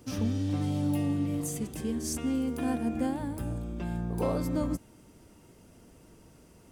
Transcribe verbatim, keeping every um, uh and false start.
Шумные улицы, тесные города, воздух